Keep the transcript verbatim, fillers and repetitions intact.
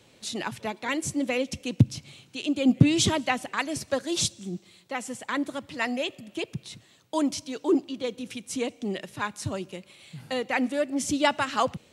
auf der ganzen Welt gibt, die in den Büchern das alles berichten, dass es andere Planeten gibt und die unidentifizierten Fahrzeuge, äh, dann würden Sie ja behaupten,